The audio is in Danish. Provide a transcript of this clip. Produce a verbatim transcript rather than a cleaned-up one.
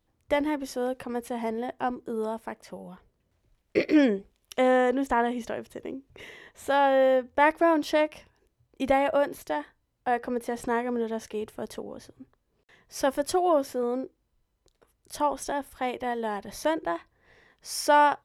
Den her episode kommer til at handle om ydre faktorer. øh, nu starter historiefortællingen. Så øh, background check. I dag er onsdag, og jeg kommer til at snakke om noget, der skete for to år siden. Så for to år siden, torsdag, fredag, lørdag, søndag, så